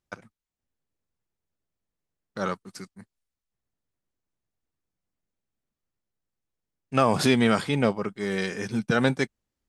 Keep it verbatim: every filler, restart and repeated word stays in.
Claro, claro, perfecto. No, sí, me imagino, porque es literalmente